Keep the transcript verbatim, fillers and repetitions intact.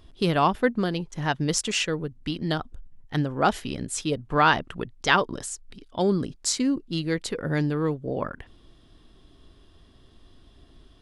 He had offered money to have Mister Sherwood beaten up, and the ruffians he had bribed would doubtless be only too eager to earn the reward.